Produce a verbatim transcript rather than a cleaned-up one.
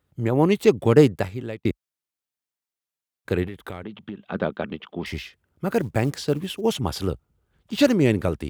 مےٚ ووٚنُے ژےٚ گۄڑے دہہِ لٹہِ کریڈٹ کارڈٕچ بل ادا کرنٕچ کوٗشش، مگر بینک سروسہِ اوس مسلہٕ۔ یہ چھنہٕ میٲنۍ غلطی!